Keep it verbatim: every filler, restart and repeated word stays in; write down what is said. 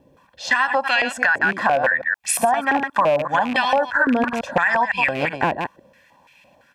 Shopify's got you covered. Sign up for a one dollar per month trial period at